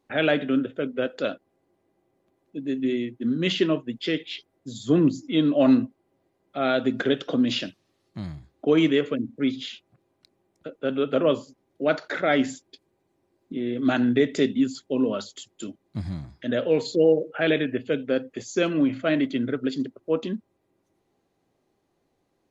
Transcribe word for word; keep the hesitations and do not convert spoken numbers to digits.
highlighted on the fact that uh, the, the, the mission of the church zooms in on uh, the Great Commission. Mm. Go ye therefore and preach. That, that, that was what Christ uh, mandated his followers to do. Mm-hmm. And I also highlighted the fact that the same we find it in Revelation chapter fourteen.